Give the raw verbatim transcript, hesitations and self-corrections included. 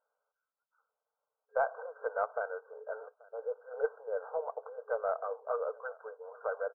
That takes enough energy, and, and if you're listening at home, we had done a, a, a group reading, so I read